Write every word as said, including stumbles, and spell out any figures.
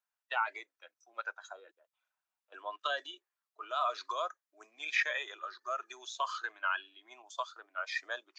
ممتعه جدا فوق ما تتخيل. يعني المنطقه دي كلها اشجار، والنيل شقق الاشجار دي، وصخر من على اليمين وصخر من على الشمال،